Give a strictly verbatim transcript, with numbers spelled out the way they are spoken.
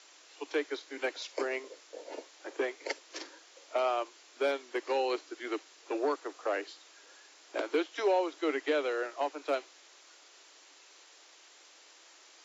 will take us through next spring, I think. Um, then the goal is to do the, the work of Christ. And those two always go together, and oftentimes